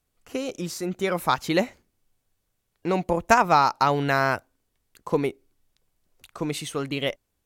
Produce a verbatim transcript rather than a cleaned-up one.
che il sentiero facile non portava a una, come, come si suol dire,